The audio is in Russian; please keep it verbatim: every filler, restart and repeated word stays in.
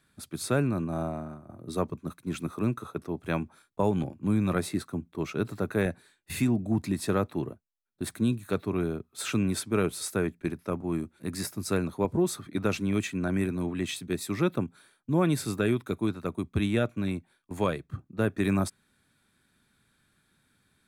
специально на западных книжных рынках этого прям полно. Ну и на российском тоже. Это такая feel-good литература. То есть книги, которые совершенно не собираются ставить перед тобой экзистенциальных вопросов и даже не очень намерены увлечь себя сюжетом, но они создают какой-то такой приятный вайб, да, перенос.